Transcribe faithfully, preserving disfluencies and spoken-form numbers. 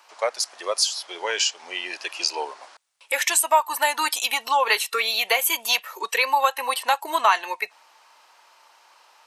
Шукати, сподіватися, що сподіваюся, що ми її таки зловимо. Якщо собаку знайдуть і відловлять, то її десять діб утримуватимуть на комунальному підприємстві.